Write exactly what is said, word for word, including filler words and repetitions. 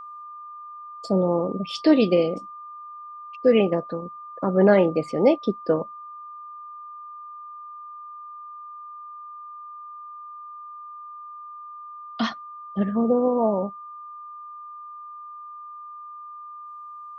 その、一人で、一人だと危ないんですよね、きっと。あ、なるほど。